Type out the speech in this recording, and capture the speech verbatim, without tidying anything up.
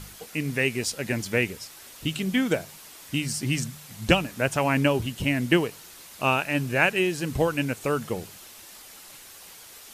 in Vegas against Vegas. He can do that. He's he's done it. That's how I know he can do it. Uh, and that is important in the third goalie.